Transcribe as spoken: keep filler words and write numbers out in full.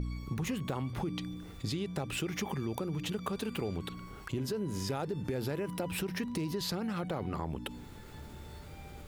بہٕ چھُس دم پھٕٹۍ زِ یہِ تبصرٕ چھُکھ لوٗکن وٕچھنہٕ خٲطرٕ تروومُت ییٚلہِ زن زیادٕ بے زریر تبصرٕ چھُ تیزی سان ہٹاونہٕ آمُت